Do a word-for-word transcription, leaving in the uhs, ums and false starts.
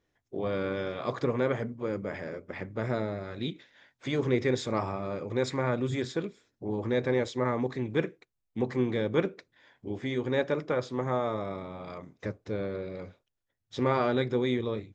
واكتر اغنيه بحب بح- بحبها ليه، في اغنيتين الصراحه، اغنيه اسمها لوز يور سيلف، واغنيه تانية اسمها موكينج بيرد. موكينج بيرد. وفي اغنيه تالتة اسمها كانت اسمها I like the way you lie.